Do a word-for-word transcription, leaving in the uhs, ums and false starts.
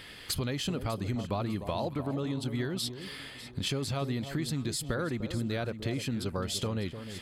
explanation of how the human body evolved over millions of years, and shows how the increasing disparity between the adaptations of our Stone Age